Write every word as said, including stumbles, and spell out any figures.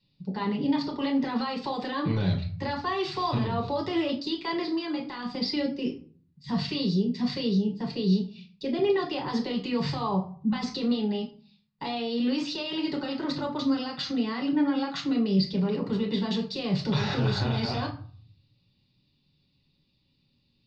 που κάνει. Είναι αυτό που λένε τραβάει φόδρα. Ναι. Τραβάει φόδρα, οπότε εκεί κάνεις μια μετάθεση ότι θα φύγει, θα φύγει, θα φύγει. Και δεν είναι ότι ας βελτιωθώ, μπας και μείνει. Ε, η Λουίς Χέι έλεγε το καλύτερος τρόπος να αλλάξουν οι άλλοι είναι να αλλάξουμε εμείς. Και όπως βλέπεις βάζω και αυτό βελτίωση μέσα.